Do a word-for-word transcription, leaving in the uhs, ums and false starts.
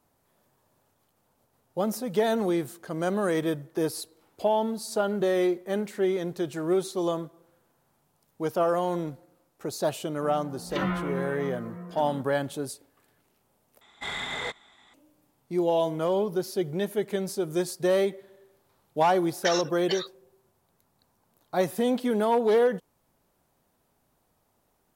Once again, we've commemorated this Palm Sunday entry into Jerusalem with our own procession around the sanctuary and palm branches. You all know the significance of this day, why we celebrate it. I think you know where